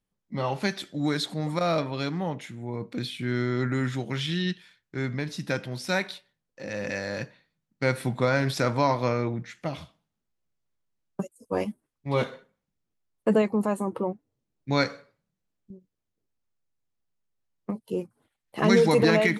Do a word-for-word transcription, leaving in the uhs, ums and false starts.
Mais en fait, où est-ce qu'on va vraiment, tu vois? Parce que le jour J, euh, même si tu as ton sac, euh, bah, faut quand même savoir euh, où tu pars. Ouais, Ouais, faudrait qu'on fasse un plan. ouais. Ok. À Moi, je vois noter dans bien la quelque